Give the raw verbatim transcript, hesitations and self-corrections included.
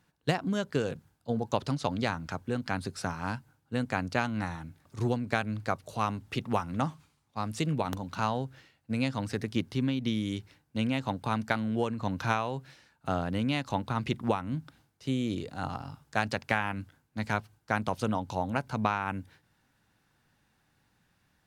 และเมื่อเกิดองค์ประกอบทั้งสองอย่างครับเรื่องการศึกษาเรื่องการจ้างงานรวมกันกับความผิดหวังเนาะความสิ้นหวังของเขาในแง่ของเศรษฐกิจที่ไม่ดีในแง่ของความกังวลของเขาในแง่ของความผิดหวังที่การจัดการนะครับการตอบสนองของรัฐบาล